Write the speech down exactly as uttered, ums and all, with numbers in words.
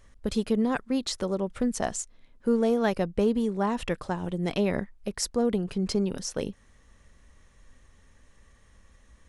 but he could not reach the little princess, who lay like a baby laughter cloud in the air, exploding continuously.